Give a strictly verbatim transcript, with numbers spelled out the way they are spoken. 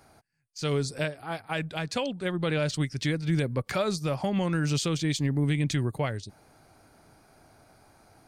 So as I, I, I told everybody last week that you had to do that because the homeowners association you're moving into requires it.